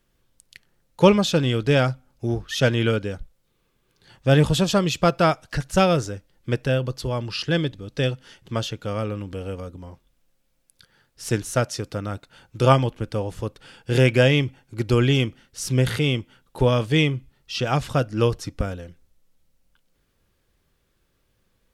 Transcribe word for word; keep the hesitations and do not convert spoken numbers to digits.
כל מה שאני יודע הוא שאני לא יודע. ואני חושב שהמשפט הקצר הזה מתאר בצורה המושלמת ביותר את מה שקרה לנו ברבע הגמר. סנסציות ענק, דרמות מטורפות, רגעים גדולים, שמחים, כואבים, שאף אחד לא ציפה אליהם.